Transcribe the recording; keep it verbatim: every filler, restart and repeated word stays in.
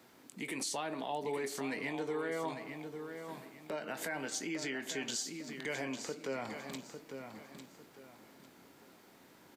You can slide them all the way from the end of the rail, but I found it's easier to just go ahead and put the